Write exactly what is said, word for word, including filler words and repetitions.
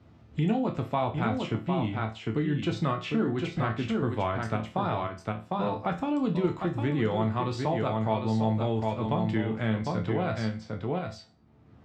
You know what the file path should be, but you're just not sure which package provides that file. Well, I thought I would do a quick video on how to solve that problem on both Ubuntu and CentOS.